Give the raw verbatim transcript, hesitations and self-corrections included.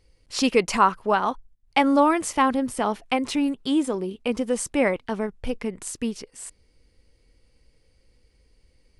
She could talk well, and Lawrence found himself entering easily into the spirit of her piquant speeches.